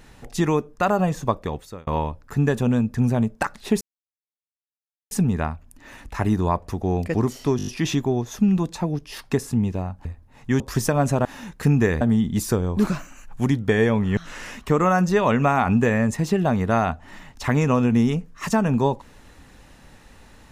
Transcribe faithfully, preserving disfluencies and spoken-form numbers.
억지로 따라다닐 수밖에 없어요. 근데 저는 등산이 딱 싫습니다. 다리도 아프고 그치. 무릎도 쑤시고 숨도 차고 죽겠습니다. 요 불쌍한 사람 근데 사람이 있어요. 누가? 우리 매형이요. 결혼한 지 얼마 안 된 새신랑이라 장인어른이 하자는 거